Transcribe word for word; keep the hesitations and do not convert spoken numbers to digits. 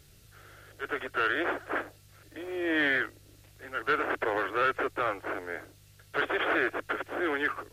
Это гитарист и иногда это сопровождается танцами. Почти все эти певцы, у них